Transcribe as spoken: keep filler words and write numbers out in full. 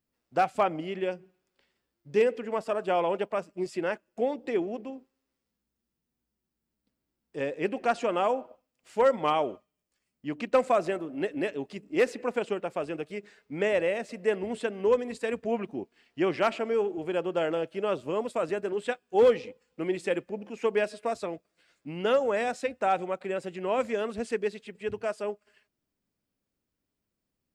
da família, dentro de uma sala de aula, onde é para ensinar conteúdo é, educacional formal. E o que estão fazendo, né, o que esse professor está fazendo aqui, merece denúncia no Ministério Público. E eu já chamei o, o vereador Darlan aqui, nós vamos fazer a denúncia hoje no Ministério Público sobre essa situação. Não é aceitável uma criança de nove anos receber esse tipo de educação